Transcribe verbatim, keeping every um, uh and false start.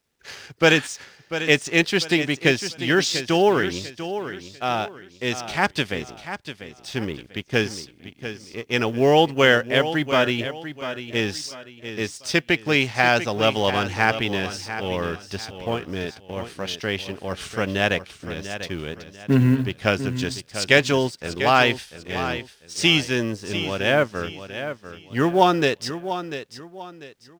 but it's but it's, it's interesting but it's because interesting your because story, your story uh, is captivating, uh, captivating to me because because in a world where everybody everybody is is typically has a level of unhappiness or disappointment or frustration or freneticness to it mm-hmm. because of just because schedules and life and life seasons and whatever. You're one that you're one that you're one that